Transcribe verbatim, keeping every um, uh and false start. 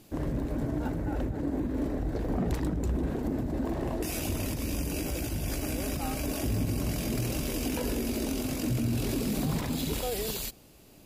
Tá indo.